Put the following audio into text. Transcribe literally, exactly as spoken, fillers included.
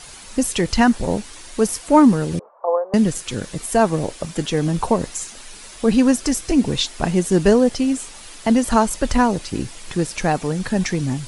Mister Temple was formerly a minister at several of the German courts, where he was distinguished by his abilities and his hospitality to his traveling countrymen.